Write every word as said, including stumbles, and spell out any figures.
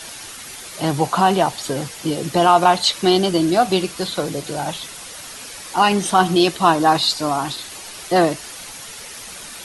E, vokal yaptı. E, beraber çıkmaya ne deniyor? Birlikte söylediler. Aynı sahneyi paylaştılar. Evet.